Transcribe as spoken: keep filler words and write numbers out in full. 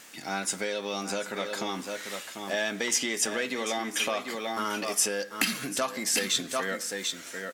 and it's available on Zelker dot com. Um, basically, it's a radio alarm clock, and it's a docking station for your